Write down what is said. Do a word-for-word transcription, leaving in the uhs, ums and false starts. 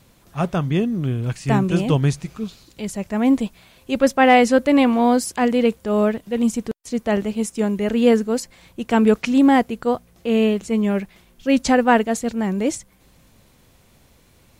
Ah, ¿también? Eh, ¿Accidentes ¿También? domésticos? Exactamente. Y pues para eso tenemos al director del Instituto Distrital de Gestión de Riesgos y Cambio Climático, el señor Richard Vargas Hernández.